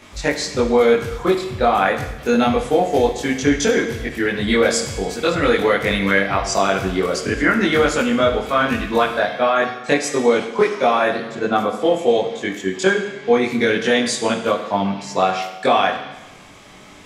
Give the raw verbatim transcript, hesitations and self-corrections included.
text the word quit guide to the number four four two two two if you're in the U S, of course. It doesn't really work anywhere outside of the U S, but if you're in the U S on your mobile phone and you'd like that guide, text the word quit guide to the number four four two two two, or you can go to james swanwick dot com slash guide.